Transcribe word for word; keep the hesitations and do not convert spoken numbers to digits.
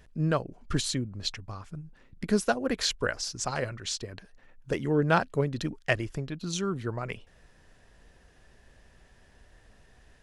"No," pursued Mister Boffin, "because that would express, as I understand it, that you are not going to do anything to deserve your money."